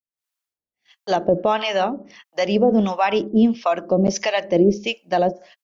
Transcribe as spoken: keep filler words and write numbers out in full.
La pepònide deriva d'un ovari ínfer com és característic de les